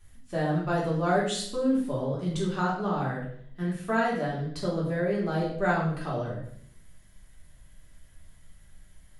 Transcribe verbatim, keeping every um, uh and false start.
them by the large spoonful into hot lard and fry them till a very light brown color.